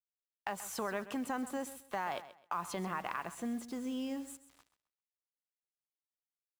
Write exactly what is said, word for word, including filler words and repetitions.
a sort of consensus that Austin had Addison's disease.